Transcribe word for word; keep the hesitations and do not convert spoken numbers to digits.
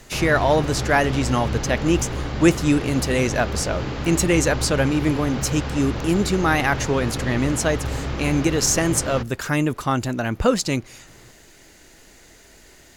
share all of the strategies and all of the techniques with you in today's episode. In today's episode, I'm even going to take you into my actual Instagram insights and get a sense of the kind of content that I'm posting.